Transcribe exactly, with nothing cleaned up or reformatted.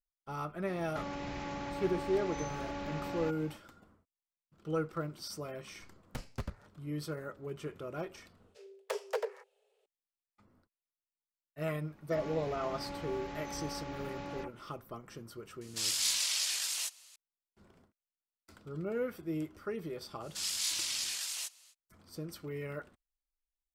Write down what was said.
Um, in our header here, we're going to include blueprint slash user widget.h, and that will allow us to access some really important H U D functions which we need. Remove the previous H U D, since we're